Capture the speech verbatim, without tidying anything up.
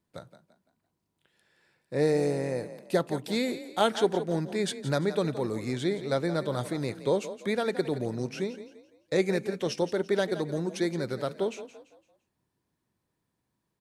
Ε, και από εκεί άρχισε ο προπονητής να μην τον υπολογίζει, δηλαδή να τον αφήνει εκτός. Πήρανε και τον Μπονούτσι, έγινε τρίτο στόπερ, πήραν και τον Μπονούτσι, έγινε τέταρτος.